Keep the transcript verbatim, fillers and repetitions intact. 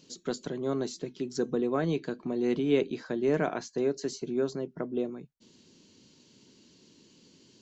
Распространенность таких заболеваний, как малярия и холера, остается серьезной проблемой.